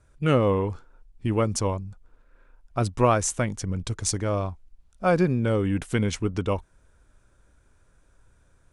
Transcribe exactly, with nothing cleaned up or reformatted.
"No," he went on, as Bryce thanked him and took a cigar. "I didn't know you'd finish with the doc."